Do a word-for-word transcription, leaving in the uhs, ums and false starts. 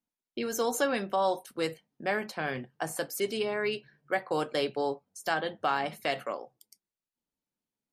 He was also involved with Meritone, a subsidiary record label started by Federal.